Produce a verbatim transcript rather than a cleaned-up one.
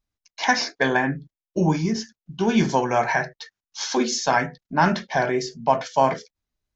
Cellbilen, ŵydd, dwy fowler het, phwysau, nantperis, bodffordd.